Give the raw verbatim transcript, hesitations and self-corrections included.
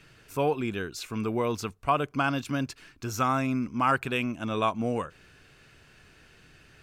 thought leaders from the worlds of product management, design, marketing, and a lot more.